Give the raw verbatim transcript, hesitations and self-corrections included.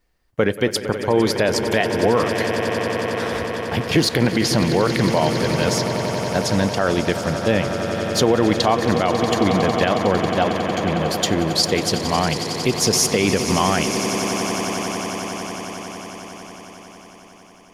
But if it's proposed as vet work, like there's going to be some work involved in this. That's an entirely different thing. So what are we talking about between the delta or the delta between those two states of mind? It's a state of mind.